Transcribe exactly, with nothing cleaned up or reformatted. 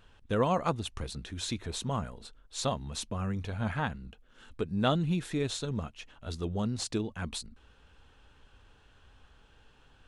There are others present who seek her smiles, some aspiring to her hand, but none he fears so much as the one still absent.